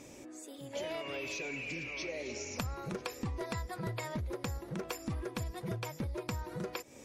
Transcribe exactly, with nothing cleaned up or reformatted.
Generation D Js.